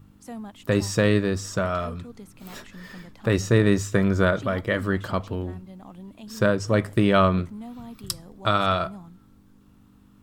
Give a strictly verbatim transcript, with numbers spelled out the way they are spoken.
So much they say this um, they say these things that like every couple says, like the um uh